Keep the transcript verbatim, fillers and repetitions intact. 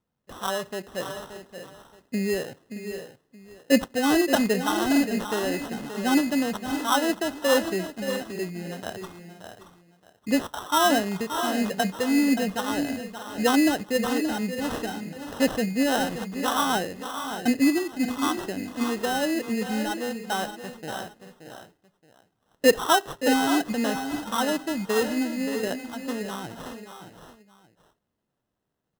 politics exists. It's born from divine inspiration, one of the most powerful forces in the universe. This poem becomes a burning desire, one that gives you ambition, perseverance, drive, and even compassion in a way you've never felt before. It helps burn the most powerful version of you that has arrived.